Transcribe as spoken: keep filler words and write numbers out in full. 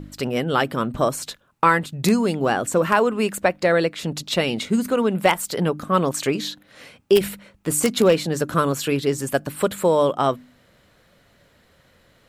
in, like An Post, aren't doing well. So how would we expect dereliction to change? Who's going to invest in O'Connell Street if the situation is O'Connell Street is, is that the footfall of